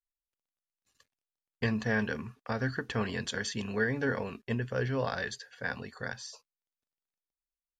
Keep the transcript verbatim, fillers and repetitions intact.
In tandem, other Kryptonians are seen wearing their own individualized family crests.